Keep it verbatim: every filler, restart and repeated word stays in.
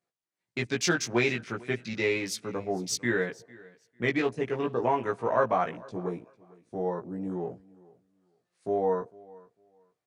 If the church waited for fifty days for the Holy Spirit, maybe it'll take a little bit longer for our body to wait for renewal, for